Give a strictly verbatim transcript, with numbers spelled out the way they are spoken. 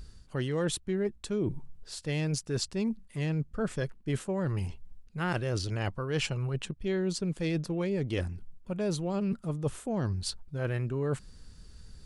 For your spirit, too, stands distinct and perfect before me, not as an apparition which appears and fades away again, but as one of the forms that endure.